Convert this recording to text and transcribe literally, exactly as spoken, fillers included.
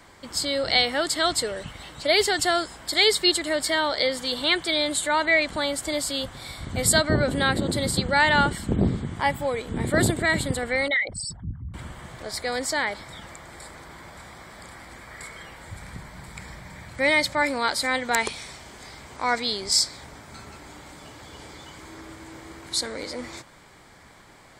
To a hotel tour. Today's hotel, today's featured hotel is the Hampton Inn, Strawberry Plains, Tennessee, a suburb of Knoxville, Tennessee, right off I forty. My first impressions are very nice. Let's go inside. Very nice parking lot surrounded by R Vs for some reason.